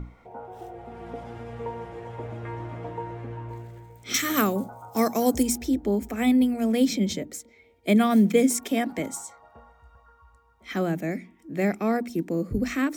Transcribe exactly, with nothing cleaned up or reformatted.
How are all these people finding relationships and on this campus? However, there are people who have